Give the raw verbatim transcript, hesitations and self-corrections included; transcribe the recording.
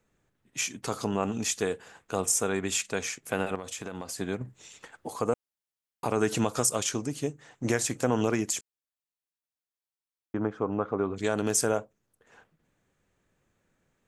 Şu takımların işte Galatasaray, Beşiktaş, Fenerbahçe'den bahsediyorum. O kadar aradaki makas açıldı ki gerçekten onlara yetişmek zorunda kalıyorlar. Yani mesela